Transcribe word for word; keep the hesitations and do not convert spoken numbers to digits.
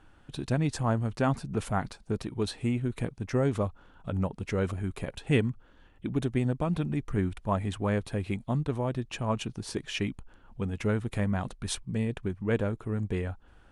but at any time have doubted the fact that it was he who kept the drover, and not the drover who kept him, it would have been abundantly proved by his way of taking undivided charge of the six sheep when the drover came out besmeared with red ochre and beer,